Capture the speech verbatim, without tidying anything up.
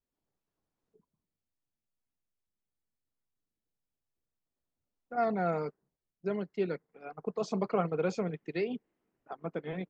لا انا زي ما قلت لك، انا كنت اصلا بكره المدرسه من ابتدائي عامه يعني.